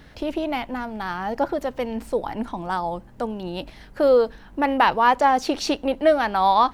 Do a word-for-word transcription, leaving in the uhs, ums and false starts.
ที่พี่แนะนำนะก็คือจะเป็นสวนของเราตรงนี้คือมันแบบว่าจะชิคๆนิดนึงอะเนาะ